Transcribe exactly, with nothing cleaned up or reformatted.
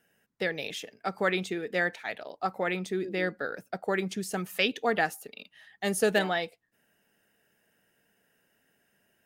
their nation, according to their title, according to their birth, according to some fate or destiny. And so then, yeah. like,